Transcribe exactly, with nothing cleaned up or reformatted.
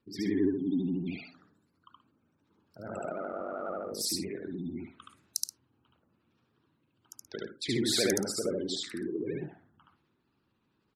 to uh, let's see here, the two segments that I just created.